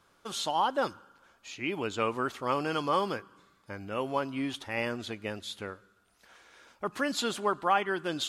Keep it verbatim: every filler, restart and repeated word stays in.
of Sodom. She was overthrown in a moment, and no one used hands against her. Her princes were brighter than